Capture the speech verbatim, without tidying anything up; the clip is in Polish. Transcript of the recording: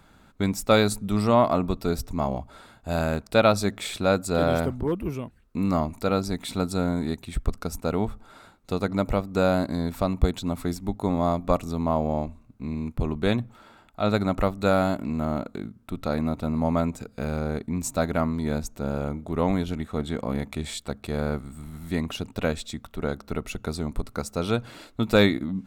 Więc to jest dużo albo to jest mało. E, teraz jak śledzę... Kiedyś to było dużo. No, teraz jak śledzę jakichś podcasterów, to tak naprawdę fanpage na Facebooku ma bardzo mało mm, polubień, ale tak naprawdę na, tutaj na ten moment e, Instagram jest e, górą, jeżeli chodzi o jakieś takie większe treści, które, które przekazują podcasterzy. Tutaj